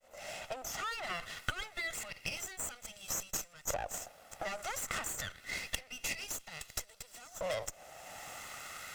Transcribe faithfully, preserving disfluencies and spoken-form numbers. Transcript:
In China, going barefoot isn't something you see too much of. Now, this custom can be traced back to the development